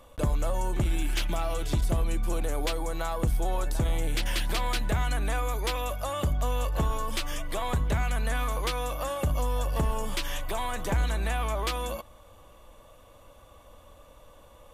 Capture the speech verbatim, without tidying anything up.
Don't know me. My O G told me put in work when I was fourteen. Going down, I never roll, oh, oh, oh. Going down, I never roll, oh, oh, oh. Going down, I never roll.